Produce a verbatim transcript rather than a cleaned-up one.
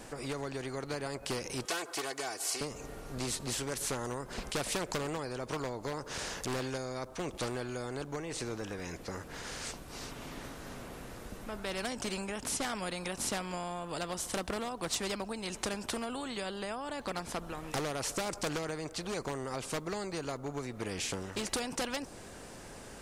Io voglio ricordare anche i tanti ragazzi di, di Supersano che affiancano noi della Proloco nel, appunto nel, nel buon esito dell'evento. Va bene, noi ti ringraziamo, ringraziamo la vostra Proloco, ci vediamo quindi il trentuno luglio alle ore con Alfa Blondi. Allora, start alle ore ventidue con Alfa Blondi e la Bubo Vibration. Il tuo intervento?